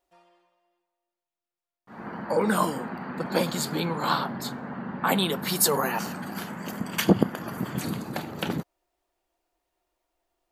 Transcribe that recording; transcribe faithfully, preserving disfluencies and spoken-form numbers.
Oh no, the bank is being robbed. I need a pizza wrap.